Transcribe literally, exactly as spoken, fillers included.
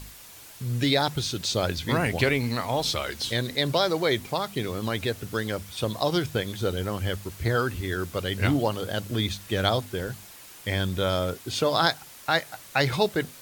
the opposite side's viewpoint. Right, getting all sides. And and by the way, talking to him, I get to bring up some other things that I don't have prepared here, but I do yeah. want to at least get out there. And uh, so I, I I hope it